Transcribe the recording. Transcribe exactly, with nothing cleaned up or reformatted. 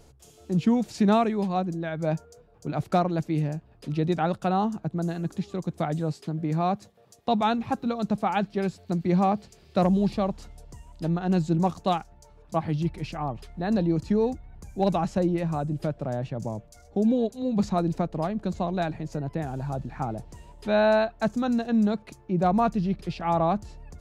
نشوف سيناريو هذه اللعبة والأفكار اللي فيها. الجديد على القناة أتمنى أنك تشترك وتفعل جرس التنبيهات. طبعا حتى لو أنت فعلت جرس التنبيهات ترى مو شرط لما أنزل مقطع راح يجيك إشعار، لأن اليوتيوب وضع سيء هذه الفترة يا شباب. هو مو مو بس هذه الفترة، يمكن صار لها الحين سنتين على هذه الحالة. فأتمنى أنك إذا ما تجيك إشعارات